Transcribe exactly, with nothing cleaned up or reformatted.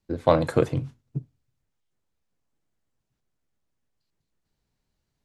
放在客厅。